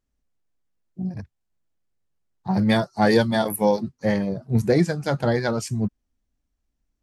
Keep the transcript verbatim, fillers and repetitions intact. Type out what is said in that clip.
É. A minha, aí a minha avó, é, uns dez anos atrás, ela se mudou